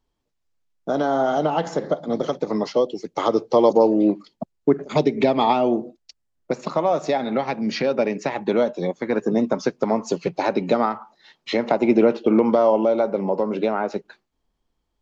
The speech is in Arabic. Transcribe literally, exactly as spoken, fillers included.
انا انا عكسك بقى، انا دخلت في النشاط وفي اتحاد الطلبه و... واتحاد الجامعه و... بس خلاص يعني الواحد مش هيقدر ينسحب دلوقتي. يعني فكره ان انت مسكت منصب في اتحاد الجامعه، مش هينفع تيجي دلوقتي تقول لهم بقى والله لا ده الموضوع مش جاي معايا سكه.